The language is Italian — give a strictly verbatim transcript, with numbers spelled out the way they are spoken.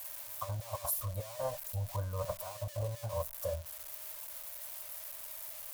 Andava a studiare in quell'ora tarda della notte.